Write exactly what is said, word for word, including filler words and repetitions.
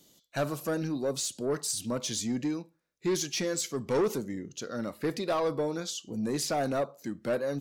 Have a friend who loves sports as much as you do? Here's a chance for both of you to earn a fifty dollars bonus when they sign up through BetMGM.